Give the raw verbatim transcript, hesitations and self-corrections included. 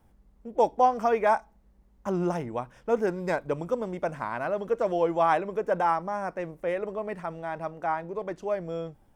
มึงปกป้องเขาอีกอะอะไรวะแล้วเดี๋ยวเนี่ยเดี๋ยวมึงก็มันมีปัญหานะแล้วมึงก็จะโวยวายแล้วมึงก็จะดราม่าเต็มเฟซแล้วมึงก็ไม่ทำงานทำการกูต้องไปช่วยมึง